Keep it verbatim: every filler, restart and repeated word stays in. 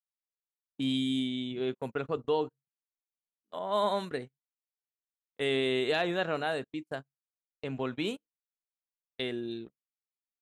y, eh, compré el hot dog. No, hombre. Eh, hay una rebanada de pizza. Envolví el